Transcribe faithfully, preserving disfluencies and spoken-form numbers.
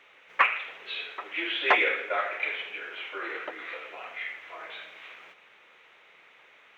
Would you see if Doctor Kissinger is free of these at lunch?